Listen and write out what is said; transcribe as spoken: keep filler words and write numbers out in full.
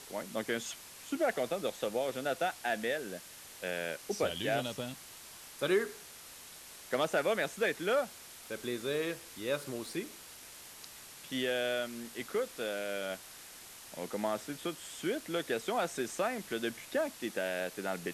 Oui, donc un super content de recevoir Jonathan Hamel euh, au podcast. Salut Jonathan. Salut. Comment ça va? Merci d'être là. Ça fait plaisir. Yes, moi aussi. Puis, euh, écoute, euh, on va commencer tout ça tout de suite. Là. Question assez simple. Depuis quand que tu es dans le B